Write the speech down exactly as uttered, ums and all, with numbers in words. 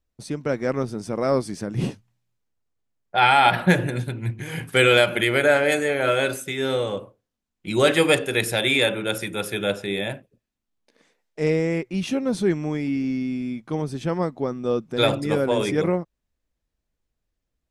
Siempre a quedarnos encerrados y salir. Ah, pero la primera vez debe haber sido... Igual yo me estresaría en una situación así, ¿eh? Eh, y yo no soy muy, ¿cómo se llama? Cuando tenés miedo al Claustrofóbico. encierro.